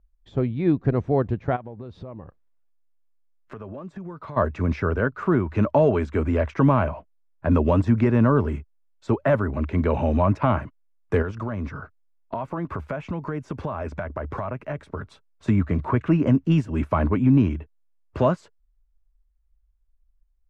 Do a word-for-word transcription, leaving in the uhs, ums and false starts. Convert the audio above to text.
so you can afford to travel this summer. For the ones who work hard to ensure their crew can always go the extra mile, and the ones who get in early so everyone can go home on time, there's Grainger, offering professional-grade supplies backed by product experts so you can quickly and easily find what you need. Plus,